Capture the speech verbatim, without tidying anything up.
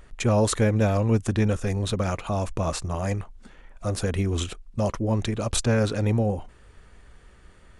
Charles came down with the dinner things about half past nine, and said he was not wanted upstairs any more.